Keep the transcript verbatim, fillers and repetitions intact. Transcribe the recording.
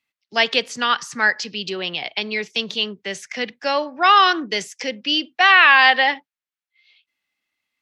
like it's not smart to be doing it. And you're thinking, this could go wrong. This could be bad.